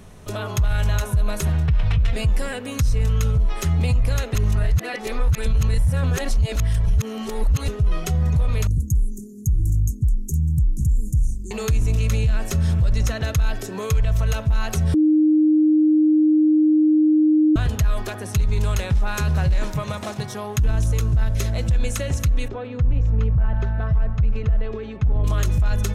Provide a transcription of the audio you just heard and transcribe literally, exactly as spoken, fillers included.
Mama na sama sa Benka bin shim Benka bin my daddy mo kwim with some much name Mo kwim Come you know easy give me heart but each other back tomorrow they fall apart. Man down got us living on a park. I learn from my past the shoulder same back. And try me sense fit before you miss me bad. My heart big like the way you come and fast.